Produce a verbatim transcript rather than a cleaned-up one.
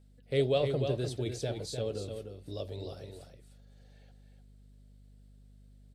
Hey, welcome, hey, welcome to this to week's this episode, week's episode of, of Loving Life. Life.